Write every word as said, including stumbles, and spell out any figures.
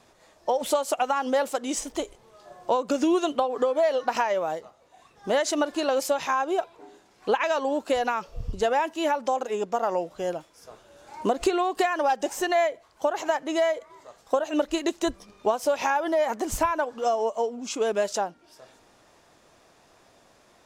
oo soo socdaan meel fadhiisatay oo gaduudan dhowdhowbeel dhahay waay meesha markii laga soo xaabiyo lacag lagu keenaa jabaankii hal dollar iyo bar lagu keenaa markii lagu keen waa degsanay qorraxda dhigay qorraxda markii dhigtid waa soo xaabinay hadal saana ugu shubay meeshaan